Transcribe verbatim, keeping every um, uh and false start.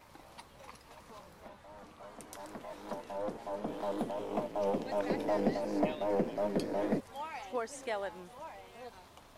Poor skeleton.